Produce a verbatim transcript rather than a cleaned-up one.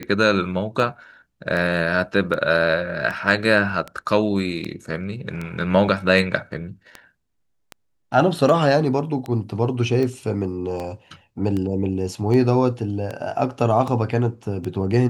كده للموقع، آه، هتبقى حاجة هتقوي، فاهمني، إن الموقع ده ينجح، فاهمني. انا بصراحه يعني برضو كنت برضو شايف من من من اللي اسمه ايه دوت ال- اكتر عقبه كانت بتواجهني